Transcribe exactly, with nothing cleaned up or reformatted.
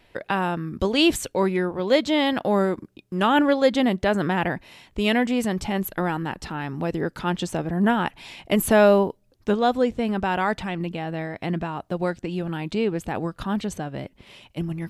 um, beliefs or your religion or non-religion, it doesn't matter. The energy is intense around that time, whether you're conscious of it or not. And so the lovely thing about our time together and about the work that you and I do is that we're conscious of it. And when you're